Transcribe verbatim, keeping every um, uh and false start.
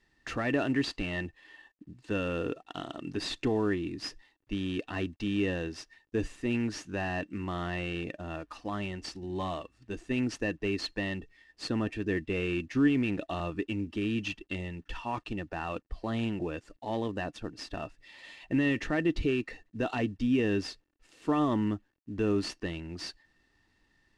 try to understand the um, the stories, the ideas, the things that my uh, clients love, the things that they spend so much of their day dreaming of, engaged in, talking about, playing with, all of that sort of stuff. And then I try to take the ideas from those things